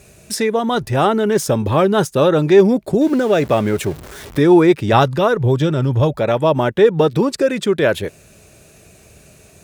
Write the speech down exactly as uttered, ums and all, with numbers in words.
સેવામાં ધ્યાન અને સંભાળના સ્તર અંગે હું ખૂબ નવાઈ પામ્યો છું. તેઓ એક યાદગાર ભોજન અનુભવ કરાવવા માટે બધું જ કરી છૂટ્યા છે.